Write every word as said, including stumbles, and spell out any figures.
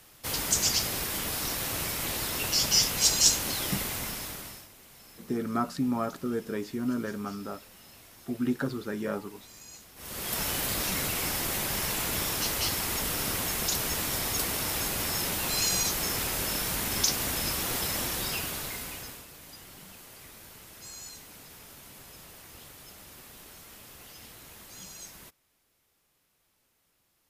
Del máximo acto de traición a la hermandad. Publica sus hallazgos.